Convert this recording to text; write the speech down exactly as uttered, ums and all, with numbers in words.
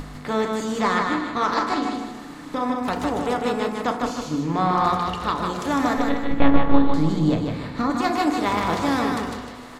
哥吉拉啊，对，都反正我不要被人家知道不行吗？好，你知道吗？这个是这样，我质疑耶。好，这样看起来好像